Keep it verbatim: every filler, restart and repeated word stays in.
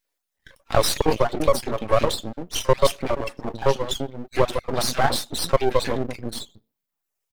Els seus vehicles naturals són les plantes plujoses i els herbassars salvatges.